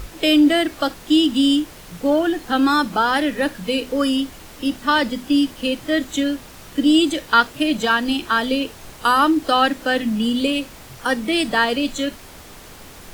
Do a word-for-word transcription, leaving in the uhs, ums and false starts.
tender पक्की गी गोल थमां बाहर रखदे होई हिफाजती खेतर च क्रीज आखे जाने आले आम तौर पर नीले अद्धे दायरे च